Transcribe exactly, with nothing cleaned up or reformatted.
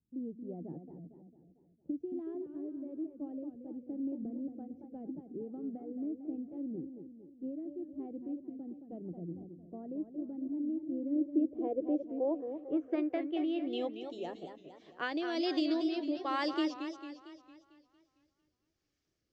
लिए किया जाता है। खुशीलाल आयुर्वेदिक कॉलेज परिसर में बने पंचकर्म एवं वेलनेस सेंटर में केरल के थेरेपिस्ट पंचकर्म करें। कॉलेज प्रबंधन ने केरल से थेरेपिस्ट को इस सेंटर के लिए नियुक्त किया है। आने वाले दिनों में भोपाल के